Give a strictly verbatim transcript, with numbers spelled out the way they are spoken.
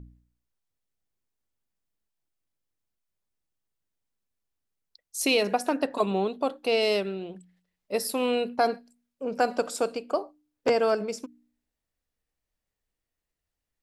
Sí, es bastante común porque mm, es un, tan- un tanto exótico, pero al mismo